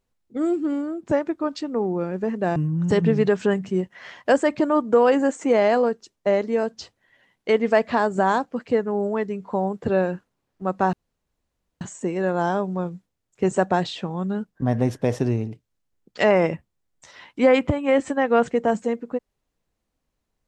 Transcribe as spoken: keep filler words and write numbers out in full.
Uhum, sempre continua, é verdade. Sempre Hum, vira franquia. Eu sei que no dois esse Elliot, Elliot, ele vai casar, porque no um ele encontra uma parceira lá, uma que ele se apaixona. mas da espécie dele. É. E aí tem esse negócio que ele tá sempre com